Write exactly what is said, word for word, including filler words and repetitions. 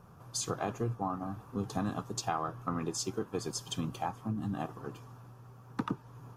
Sir Edred Warner, Lieutenant of the Tower, permitted secret visits between Catherine and Edward.